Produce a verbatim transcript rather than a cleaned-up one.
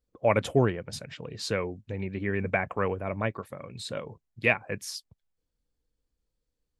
auditorium essentially. So they need to hear you in the back row without a microphone. So yeah, it's